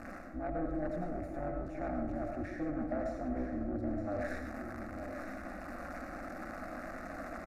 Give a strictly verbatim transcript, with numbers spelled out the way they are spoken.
There was an ultimately final challenge after shooting the last solution was in place.